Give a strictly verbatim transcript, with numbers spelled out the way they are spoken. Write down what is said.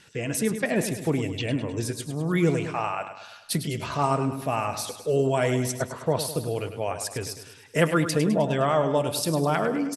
fantasy and fantasy footy in general is it's really hard to give hard and fast, always across the board advice, because every team, while there are a lot of similarities,